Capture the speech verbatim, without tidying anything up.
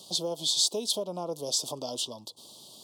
en zwerven ze steeds verder naar het westen van Duitsland.